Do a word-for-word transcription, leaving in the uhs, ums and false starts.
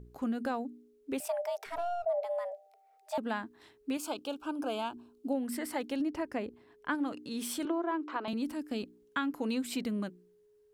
खौनो गाव बेसेन गैथारै मोनदोंमोन जेब्ला बे साइकेल फानग्राया गंसे साइकेलनि थाखाय आंनाव एसेल' रां थानायनि थाखाय आंखौ नेवसिदोंमोन।